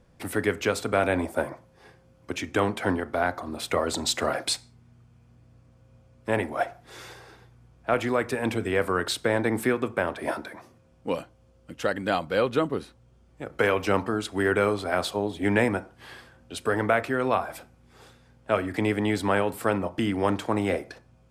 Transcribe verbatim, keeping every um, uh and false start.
You can forgive just about anything, but you don't turn your back on the Stars and Stripes. Anyway, how'd you like to enter the ever-expanding field of bounty hunting? What? Like tracking down bail jumpers? Yeah, bail jumpers, weirdos, assholes, you name it. Just bring them back here alive. Hell, you can even use my old friend the B one twenty-eight.